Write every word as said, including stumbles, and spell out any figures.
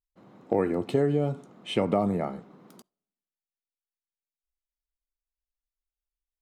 Oriocaria sheldonii.